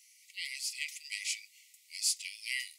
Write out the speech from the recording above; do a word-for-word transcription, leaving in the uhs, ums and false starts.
Why is the information uh, still there?